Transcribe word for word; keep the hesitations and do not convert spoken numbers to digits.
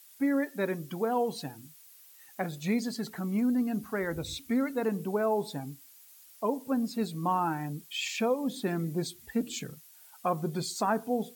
Spirit that indwells him, as Jesus is communing in prayer, the Spirit that indwells him opens his mind, shows him this picture of the disciples